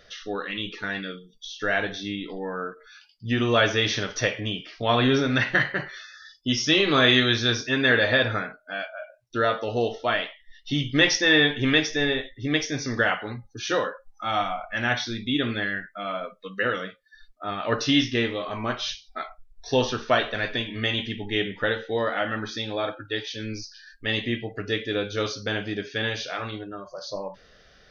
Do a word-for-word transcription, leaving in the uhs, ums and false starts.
for any kind of strategy or utilization of technique while he was in there. He seemed like he was just in there to headhunt uh, throughout the whole fight. He mixed in, he mixed in, he mixed in some grappling for sure, uh, and actually beat him there, uh, but barely. Uh, Ortiz gave a, a much closer fight than I think many people gave him credit for. I remember seeing a lot of predictions. Many people predicted a Joseph Benavidez finish. I don't even know if I saw